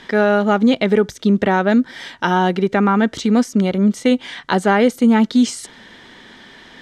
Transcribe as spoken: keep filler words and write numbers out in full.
k hlavně evropským právem, kdy tam máme přímo směrnici a zájezd je nějaký